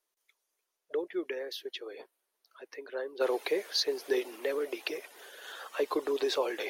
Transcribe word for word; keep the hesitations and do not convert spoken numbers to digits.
Don't you dare switch away. I think rhymes are okay since they never decay. I could do this all day.